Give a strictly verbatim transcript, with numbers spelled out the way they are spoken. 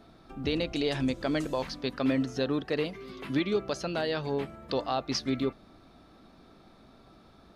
देने के लिए हमें कमेंट बॉक्स पे कमेंट ज़रूर करें। वीडियो पसंद आया हो तो आप इस वीडियो